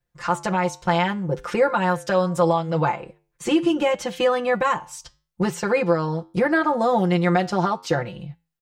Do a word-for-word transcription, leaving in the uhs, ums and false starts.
Customized plan with clear milestones along the way, so you can get to feeling your best. With Cerebral, you're not alone in your mental health journey.